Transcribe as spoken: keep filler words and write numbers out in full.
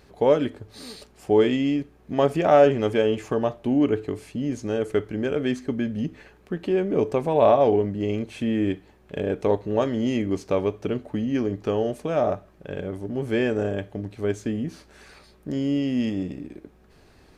cólica foi uma viagem, na viagem de formatura que eu fiz, né? Foi a primeira vez que eu bebi, porque, meu, tava lá, o ambiente é, tava com amigos, tava tranquilo, então eu falei, ah, é, vamos ver, né, como que vai ser isso. E